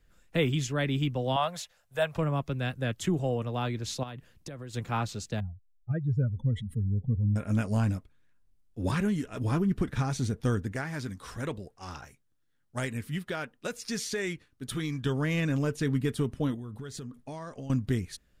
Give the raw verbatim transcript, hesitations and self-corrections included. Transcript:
hey, he's ready, he belongs, then put him up in that, that two-hole and allow you to slide Devers and Casas down. I just have a question for you real quick on that, on that lineup. Why don't you? Why would you put Casas at third? The guy has an incredible eye, right? And if you've got, let's just say between Duran and let's say we get to a point where Grissom are on base.